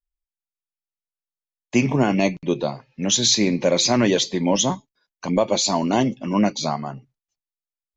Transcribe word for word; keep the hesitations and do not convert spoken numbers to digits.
Tinc una anècdota, no sé si interessant o llastimosa, que em va passar un any en un examen.